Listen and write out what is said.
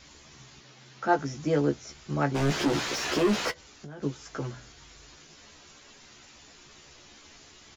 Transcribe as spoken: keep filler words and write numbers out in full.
Как сделать маленький скейт на русском?